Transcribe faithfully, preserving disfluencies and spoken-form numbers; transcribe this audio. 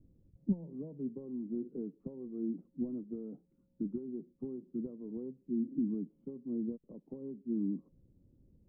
Well, Robbie Burns is, is probably one of the, the greatest poets that ever lived. He, he was certainly a poet who